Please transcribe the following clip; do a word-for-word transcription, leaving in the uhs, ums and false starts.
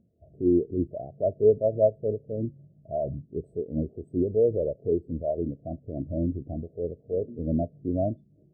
to at least act like they're above that sort of thing. Um, it's certainly foreseeable that a case involving the Trump campaign could come before the court in the next few months.